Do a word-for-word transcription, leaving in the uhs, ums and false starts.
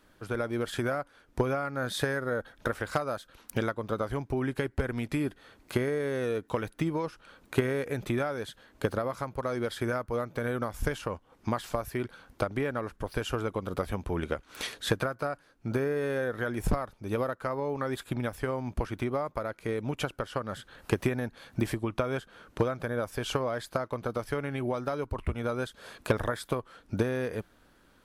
de la diversidad puedan ser reflejadas en la contratación pública y permitir que colectivos, que entidades que trabajan por la diversidad puedan tener un acceso más fácil también a los procesos de contratación pública. Se trata de realizar, de llevar a cabo una discriminación positiva para que muchas personas que tienen dificultades puedan tener acceso a esta contratación en igualdad de oportunidades que el resto de